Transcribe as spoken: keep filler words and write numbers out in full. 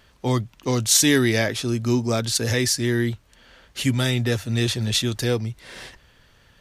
or or Siri actually, Google, I just say, hey Siri, humane definition, and she'll tell me.